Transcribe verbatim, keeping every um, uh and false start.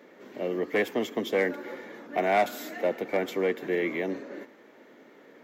uh, the replacement is concerned, and I ask that the council write today again